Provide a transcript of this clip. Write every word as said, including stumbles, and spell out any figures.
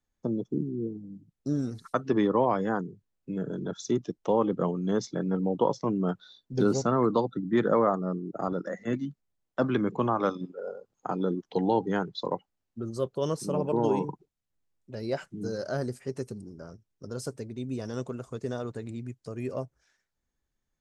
إن في امم. حد بيراعي يعني ن- نفسية الطالب أو الناس، لأن الموضوع أصلا ما بالظبط. الثانوي ضغط كبير قوي على ال- على الأهالي قبل ما يكون على ال- على الطلاب يعني بصراحة. بالظبط، وانا الصراحه برضو ايه، الموضوع ريحت مم. اهلي في حته المدرسه التجريبي. يعني انا كل اخواتي نقلوا تجريبي بطريقه